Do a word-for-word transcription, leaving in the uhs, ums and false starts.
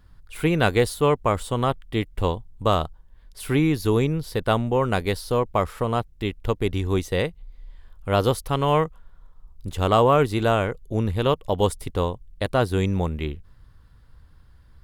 শ্ৰী নাগেশ্বৰ পাৰ্শ্বনাথ তীৰ্থ বা শ্ৰী জৈন শ্বেতাম্বৰ নাগেশ্বৰ পাৰ্শ্বনাথ তীৰ্থ পেধি হৈছে ৰাজস্থানৰ ঝলাৱাৰ জিলাৰ উনহেলত অৱস্থিত এটা জৈন মন্দিৰ।